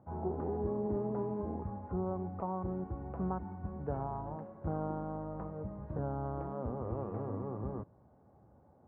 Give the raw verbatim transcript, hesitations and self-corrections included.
cũ thương con mắt đã xa.